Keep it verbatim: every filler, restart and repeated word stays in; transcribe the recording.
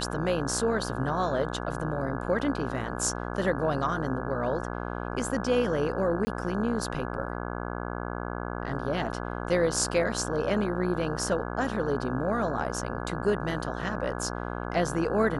the main source of knowledge of the more important events that are going on in the world is the daily or weekly newspaper. And yet, there is scarcely any reading so utterly demoralizing to good mental habits as the ordinary